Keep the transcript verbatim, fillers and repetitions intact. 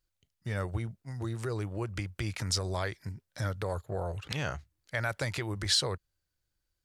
you know, we we really would be beacons of light in, in a dark world. Yeah. And I think it would be so